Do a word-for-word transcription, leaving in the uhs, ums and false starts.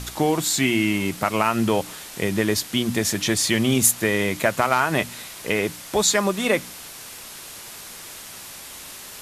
scorsi, parlando eh, delle spinte secessioniste catalane, eh, possiamo dire